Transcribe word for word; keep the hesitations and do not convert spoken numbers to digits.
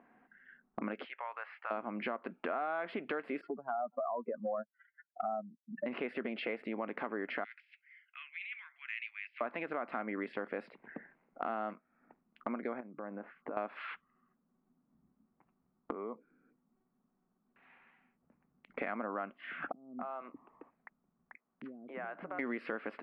I'm gonna keep all this stuff. I'm gonna drop the uh, actually dirt's useful to have, but I'll get more um, in case you're being chased and you want to cover your tracks. Oh, we need more wood anyway, so I think it's about time we resurfaced. Um, I'm gonna go ahead and burn this stuff. Ooh. Okay, I'm gonna run. Um, yeah, it's about time we resurfaced.